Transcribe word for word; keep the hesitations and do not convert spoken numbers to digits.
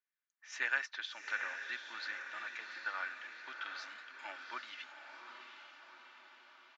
Ses restes sont alors déposés dans la cathédrale de Potosí en Bolivie.